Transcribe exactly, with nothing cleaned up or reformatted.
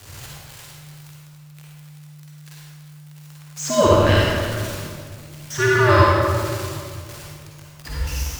そうだね。それから